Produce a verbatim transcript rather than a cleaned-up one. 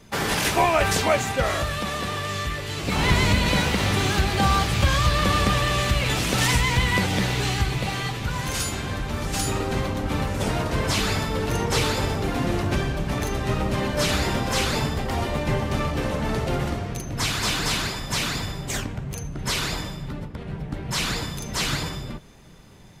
Bullet Twister!